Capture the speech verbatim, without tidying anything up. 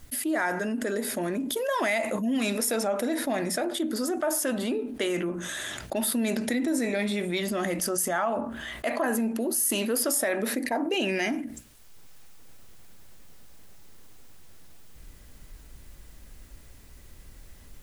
enfiada no telefone, que não é ruim você usar o telefone. Só que, tipo, se você passa o seu dia inteiro consumindo trinta zilhões de vídeos numa rede social, é quase impossível o seu cérebro ficar bem, né?